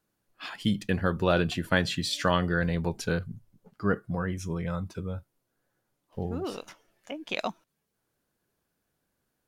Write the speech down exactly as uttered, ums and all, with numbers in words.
heat in her blood, and she finds she's stronger and able to grip more easily onto the holds. Ooh, thank you.